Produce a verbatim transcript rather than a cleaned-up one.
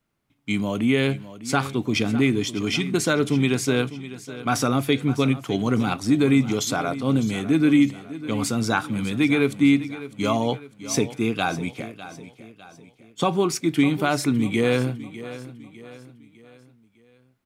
بیماری سخت و کشنده‌ای داشته باشید به سرتون میرسه. مثلا فکر میکنید تومور مغزی دارید یا سرطان معده دارید یا مثلا زخم معده گرفتید یا سکته قلبی کردید. ساپولسکی تو این فصل میگه